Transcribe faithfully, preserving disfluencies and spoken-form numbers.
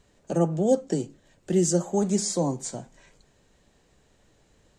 работы при заходе солнца.